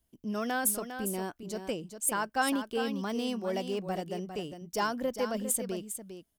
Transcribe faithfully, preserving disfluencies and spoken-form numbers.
ನೊಣಸೊಪ್ಪಿನ ಜೊತೆ ಸಾಕಾಣಿಕೆ ಮನೆ ಒಳಗೆ ಬರದಂತೆ ಜಾಗ್ರತೆ ವಹಿಸಬೇಕು.